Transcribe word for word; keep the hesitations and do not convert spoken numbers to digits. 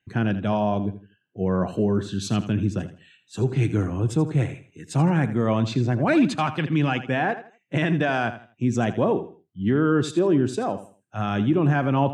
kind of dog or a horse or something. He's like, it's okay, girl. It's okay. It's all right, girl. And she's like, why are you talking to me like that? And uh, he's like, whoa, you're still yourself. Uh, you don't have an alternative.